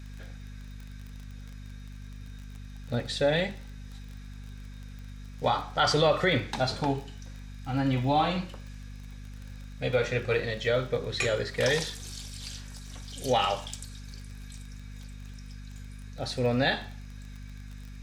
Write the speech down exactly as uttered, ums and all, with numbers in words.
Like so. Wow, that's a lot of cream. That's cool. And then your wine. Maybe I should have put it in a jug, but we'll see how this goes. Wow. That's all on there.